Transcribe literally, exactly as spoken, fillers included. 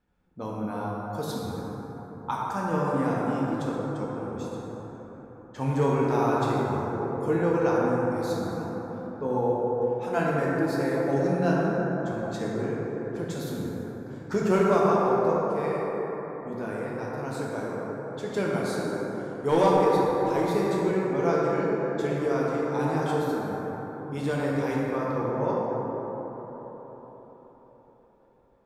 너무나 컸습니다. 악한 영이 아니 미쳐버린 것이죠. 정적을 다 제거하고 권력을 남용했습니다. 또 하나님의 뜻에 어긋나는 정책을 펼쳤습니다. 그 결과가 어떻게 유다에 나타났을까요? 칠 절 말씀, 여호와께서 다윗의 집을 멸하기를 즐겨하지 아니하셨으나 이전에 다윗과 더불어